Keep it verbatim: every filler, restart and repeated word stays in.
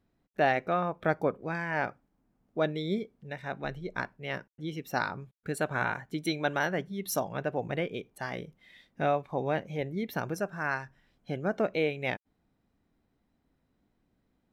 แต่ก็ปรากฏว่าวันนี้นะครับวันที่อัดเนี่ยยี่สิบสามพฤษภาจริงๆมันมาตั้งแต่ยี่สิบสองแต่ผมไม่ได้เอะใจเออผมว่าเห็นยี่สิบสามพฤษภาเห็นว่าตัวเองเนี่ย